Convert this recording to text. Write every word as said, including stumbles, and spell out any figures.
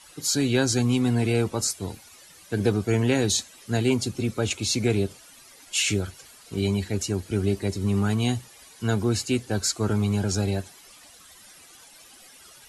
Оце я за ними ныряю под стол. Когда выпрямляюсь, на ленте три пачки сигарет. Черт, я не хотел привлекать внимание, но гости так скоро меня разорят.